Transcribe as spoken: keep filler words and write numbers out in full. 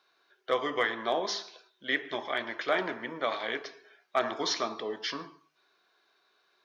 Darüber hinaus lebt noch eine kleine Minderheit an Russlanddeutschen.